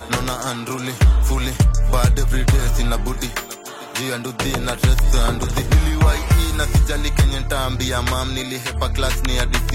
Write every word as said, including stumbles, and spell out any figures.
Nona unruly, fully, bad every day sina booty. G and D na dress and D. Niliwai na sijali kenye nitaambia mam nilihepa class ni hadi